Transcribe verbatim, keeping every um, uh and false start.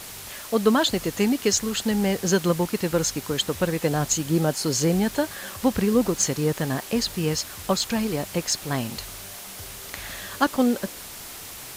Од домашните теми ќе слушнеме за длабоките врски кои што првите нации ги имаат со земјата во прилог од серијата на Ес Би Ес Australia Explained. А кон